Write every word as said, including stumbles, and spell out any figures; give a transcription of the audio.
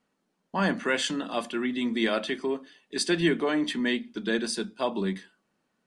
My impression after reading the article is that you're going to make the dataset public.